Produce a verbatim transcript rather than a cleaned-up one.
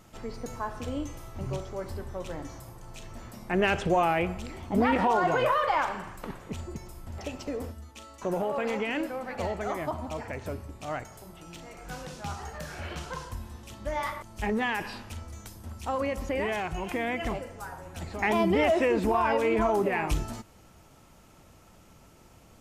increase capacity and go towards their programs. And that's why and we that's hold why down. we hold down. Take two. So the whole oh, thing again? The again. whole thing oh, again. Okay. okay, so, all right. And that's... Oh, we have to say that? Yeah, okay. Come. And, and this is why we hold down.